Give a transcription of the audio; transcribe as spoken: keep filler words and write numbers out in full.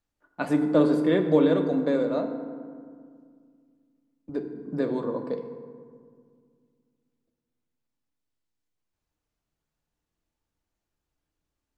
Así que, pero se escribe bolero con B, ¿verdad? De, de burro, ok.